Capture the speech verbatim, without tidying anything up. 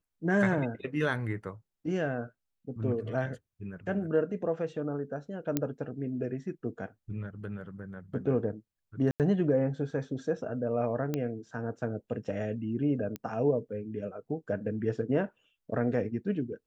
Karena Nah, dia bilang gitu. iya, betul. Bener, Lah, bener, kan bener, berarti profesionalitasnya akan tercermin dari situ kan. bener, bener, bener, bener. Betul kan? Biasanya juga yang sukses-sukses adalah orang yang sangat-sangat percaya diri dan tahu apa yang dia lakukan. Dan biasanya orang kayak gitu juga